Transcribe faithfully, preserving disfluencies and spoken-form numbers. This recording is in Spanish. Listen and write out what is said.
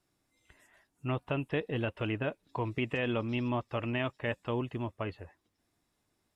No obstante, en la actualidad compite en los mismos torneos que estos últimos países.